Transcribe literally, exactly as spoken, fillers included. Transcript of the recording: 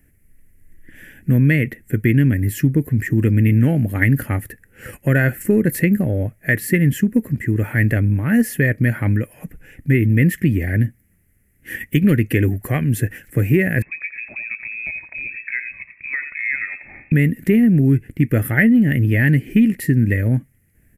Normalt forbinder man en supercomputer med en enorm regnekraft, og der er få, der tænker over, at selv en supercomputer har endda meget svært med at hamle op med en menneskelig hjerne. Ikke når det gælder hukommelse, for her er men derimod de beregninger, en hjerne hele tiden laver.